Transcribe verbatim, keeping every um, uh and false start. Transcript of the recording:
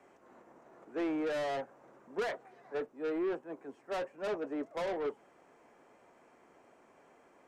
The uh, brick that they used in construction of the depot was